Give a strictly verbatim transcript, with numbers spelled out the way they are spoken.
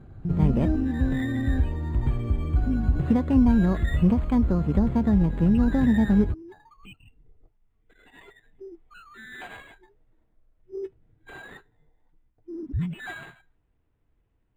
なんで？千葉県内の東関東自動車道や中央道路などに